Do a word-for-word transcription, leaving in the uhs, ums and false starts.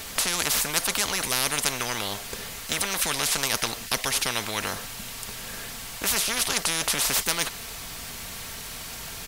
Two, it's significantly louder than normal, even if we're listening at the upper sternal border. This is usually due to systemic